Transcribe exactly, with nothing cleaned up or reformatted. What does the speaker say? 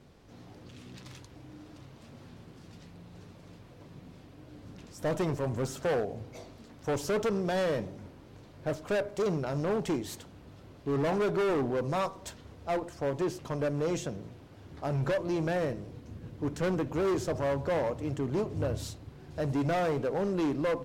Starting from verse four, for certain men have crept in unnoticed, who long ago were marked out for this condemnation, ungodly men who turn the grace of our God into lewdness and deny the only Lord